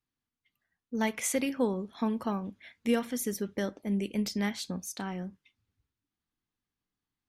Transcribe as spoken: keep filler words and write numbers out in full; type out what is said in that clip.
Like City Hall, Hong Kong, the offices were built in the International style.